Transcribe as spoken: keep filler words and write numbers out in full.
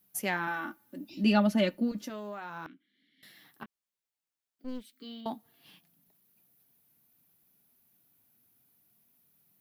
hacia, digamos, Ayacucho, a, a Cusco.